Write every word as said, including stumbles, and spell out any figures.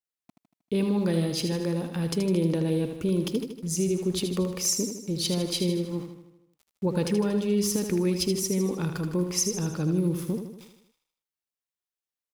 emu nga ya kiragala ate ng'endala ya pinki ziri ku kibokisi ekya kyenvu. Wakati wa njuyi ssatu weekiiseemu akabokisi akamyufu.